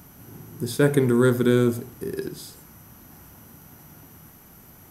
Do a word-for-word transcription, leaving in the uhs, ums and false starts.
The second derivative is